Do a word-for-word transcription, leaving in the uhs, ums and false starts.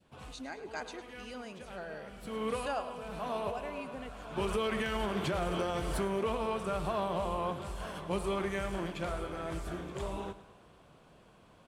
Now you got your feelings hurt. So, what are you going to do? بزرگمون کردن تو روزها بزرگمون کردن تو